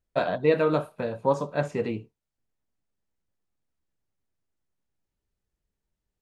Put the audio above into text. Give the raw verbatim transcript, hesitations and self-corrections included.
اللي هي دولة في, في وسط آسيا دي.